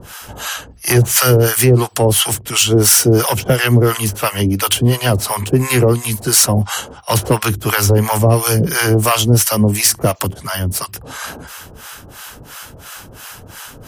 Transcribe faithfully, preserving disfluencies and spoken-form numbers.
Jest wielu posłów, którzy z obszarem rolnictwa mieli do czynienia. Są czynni rolnicy, są osoby, które zajmowały ważne stanowiska, poczynając od